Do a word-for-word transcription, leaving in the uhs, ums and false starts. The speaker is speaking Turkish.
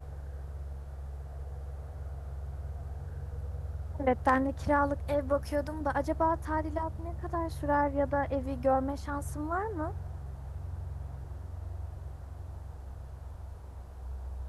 Evet, ben de kiralık ev bakıyordum da acaba tadilat ne kadar sürer ya da evi görme şansım var mı?